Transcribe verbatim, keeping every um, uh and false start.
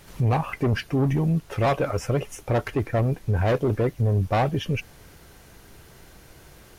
Nach dem Studium trat er als Rechtspraktikant in Heidelberg in den badischen